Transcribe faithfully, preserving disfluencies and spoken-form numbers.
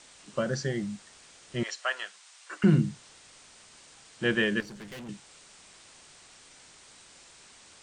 Parece en, en España, desde, desde pequeño.